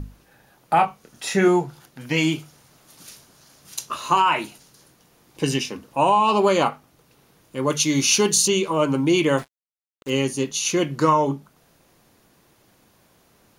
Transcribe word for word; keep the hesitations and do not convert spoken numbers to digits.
up to the high position, all the way up. And what you should see on the meter is it should go